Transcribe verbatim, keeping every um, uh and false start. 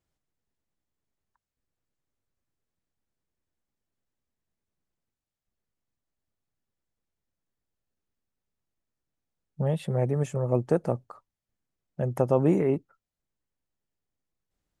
ماشي، ما هي دي مش من غلطتك. انت طبيعي.